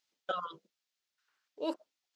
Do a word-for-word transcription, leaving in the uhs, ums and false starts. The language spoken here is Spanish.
No. Uf.